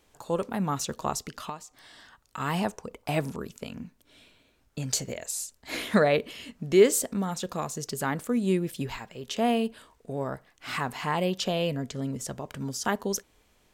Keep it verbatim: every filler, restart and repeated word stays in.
I called it my masterclass because I have put everything into this, right? This masterclass is designed for you if you have H A or have had H A and are dealing with suboptimal cycles.